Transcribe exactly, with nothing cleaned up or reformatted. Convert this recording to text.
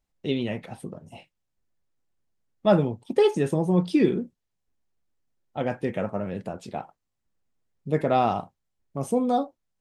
意味ないか、そうだね。まあでも、固定値でそもそもきゅう上がってるから、パラメータ値が。だから、まあそんな